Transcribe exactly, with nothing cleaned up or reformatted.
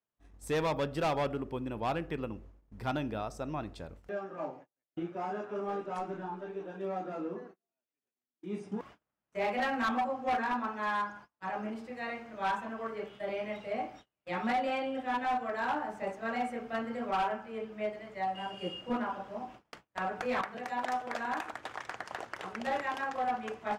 సేవా వజ్ర అవార్డులు పొందిన వాలంటీర్లను ఘనంగా సన్మానించారు. ఈ కార్యక్రమానికి హాజరైన అందరికీ ధన్యవాదాలు. ఈ జగన్ నమ్మకం కూడా మన మన మినిస్టర్ గారి వాసన కూడా చెప్తారు ఏంటంటే ఎమ్మెల్యేల కన్నా కూడా సచివాలయ సిబ్బందిని వాలంటీర్ల మీదనే జగనానికి ఎక్కువ నమ్మకం. కాబట్టి అందరికన్నా కూడా అందరికన్నా కూడా మీకు